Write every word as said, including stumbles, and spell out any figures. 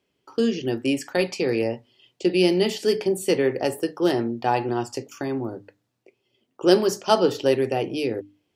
inclusion of these criteria to be initially considered as the G L I M diagnostic framework. G L I M was published later that year.